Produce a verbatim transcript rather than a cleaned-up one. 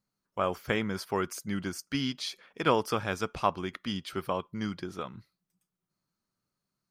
While famous for its nudist beach, it also has a public beach without nudism.